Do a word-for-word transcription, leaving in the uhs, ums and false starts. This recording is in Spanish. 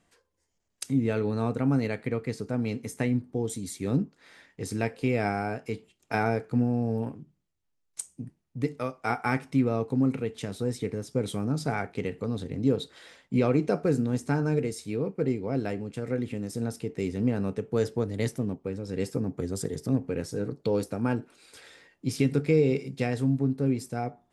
Y de alguna u otra manera creo que esto también, esta imposición es la que ha, hech- ha como de- ha ha activado como el rechazo de ciertas personas a querer conocer en Dios. Y ahorita pues no es tan agresivo, pero igual hay muchas religiones en las que te dicen, mira, no te puedes poner esto, no puedes hacer esto, no puedes hacer esto, no puedes hacer, todo está mal. Y siento que ya es un punto de vista